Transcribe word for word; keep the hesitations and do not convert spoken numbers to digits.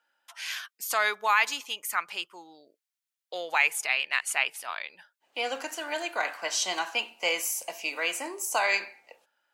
So why do you think some people always stay in that safe zone? Yeah, look, it's a really great question. I think there's a few reasons. So